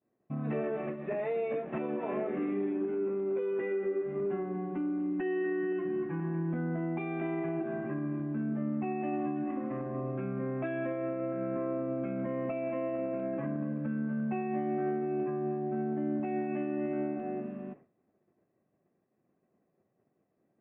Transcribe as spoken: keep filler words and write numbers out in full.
Same for you.